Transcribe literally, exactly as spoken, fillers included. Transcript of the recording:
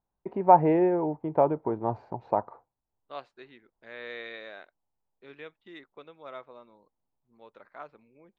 Tem que varrer o quintal depois. Nossa, é um saco. Nossa, terrível. É... Eu lembro que quando eu morava lá no... numa outra casa, muito